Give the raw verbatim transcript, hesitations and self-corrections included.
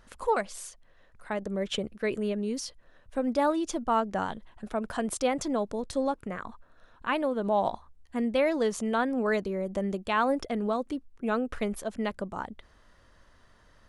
"Of course," cried the merchant, greatly amused. "From Delhi to Baghdad, and from Constantinople to Lucknow. I know them all, and there lives none worthier than the gallant and wealthy young Prince of Nekabad."